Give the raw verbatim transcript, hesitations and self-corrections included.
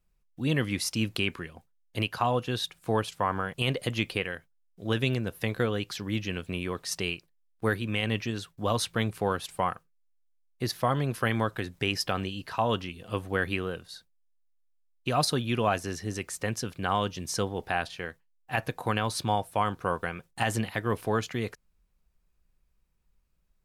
We interview Steve Gabriel, an ecologist, forest farmer, and educator living in the Finger Lakes region of New York State, where he manages Wellspring Forest Farm. His farming framework is based on the ecology of where he lives. He also utilizes his extensive knowledge in silvopasture at the Cornell Small Farm Program as an agroforestry ex-